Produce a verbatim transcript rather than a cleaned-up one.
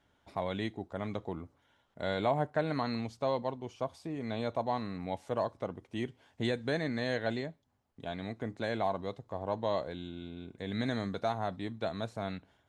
حواليك والكلام ده كله. آه، لو هتكلم عن المستوى برضو الشخصي، ان هي طبعا موفرة اكتر بكتير. هي تبان ان هي غالية، يعني ممكن تلاقي العربيات الكهرباء ال- المينيمم بتاعها بيبدأ مثلا